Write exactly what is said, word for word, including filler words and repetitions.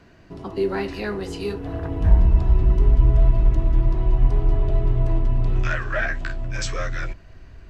I'll be right here with you. Iraq, that's where I got